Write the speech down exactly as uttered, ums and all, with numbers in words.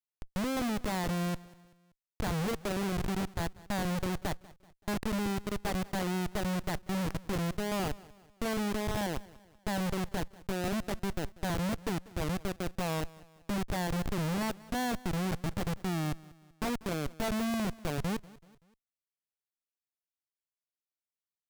เมื่อมีการสั่งให้บริษัททางบริษัทอาคณีประกันภัยจำกัดมหาชนก็แจ้งว่าทางบริษัทพร้อมปฏิบัติตามมติของปปช.ในการส่งมอบค่าสินไหมทันทีให้แก่เจ้าหนี้ของ